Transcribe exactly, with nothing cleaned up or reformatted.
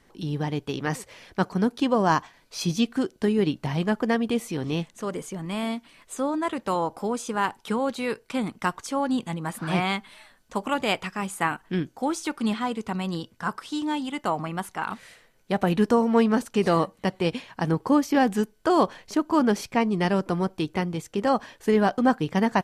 言われています。まあ、この規模は私塾というより大学並みですよね。そうですよね。そうなると講師は教授兼学長になりますね。はい、ところで高橋さん、うん、講師職に入るために学費がいると思いますか？やっぱいると思いますけど、だってあの講師はずっと諸校の士官になろうと思っていたんですけど、それはうまくいかなかっ